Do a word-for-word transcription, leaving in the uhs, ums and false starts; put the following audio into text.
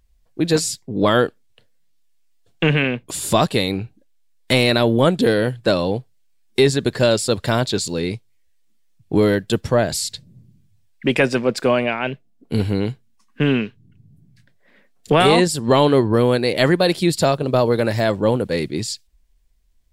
We just weren't mm-hmm. fucking. And I wonder, though, is it because subconsciously we're depressed? Because of what's going on? Mm-hmm. Hmm. Well, is Rona ruining? Everybody keeps talking about we're going to have Rona babies.